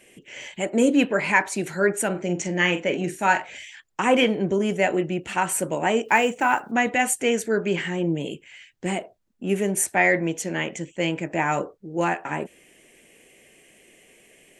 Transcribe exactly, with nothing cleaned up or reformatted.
And maybe perhaps you've heard something tonight that you thought, I didn't believe that would be possible. I, I thought my best days were behind me, but you've inspired me tonight to think about what I